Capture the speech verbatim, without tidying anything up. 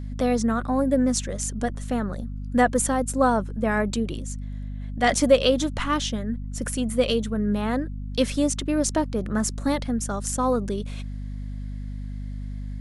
there is not only the mistress but the family, that besides love there are duties, that to the age of passion succeeds the age when man, if he is to be respected, must plant himself solidly